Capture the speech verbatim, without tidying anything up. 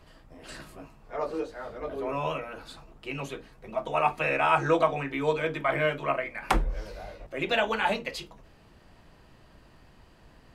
Habla tú, habla tú. No, no, ¿quién no sé? Tengo a todas las federadas locas con el bigote este, imagínate tú la reina. Felipe era buena gente, chico.